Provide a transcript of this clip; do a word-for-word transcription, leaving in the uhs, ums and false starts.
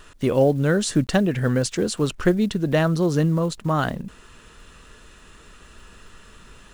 The old nurse who tended her mistress was privy to the damsel's inmost mind.